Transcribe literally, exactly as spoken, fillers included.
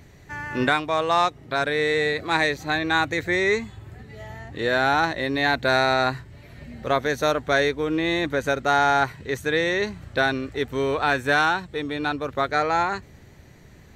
Endang Polok dari Mahesina T V. Ya, ini ada Profesor Baikuni beserta istri dan Ibu Aza, pimpinan Purbakala.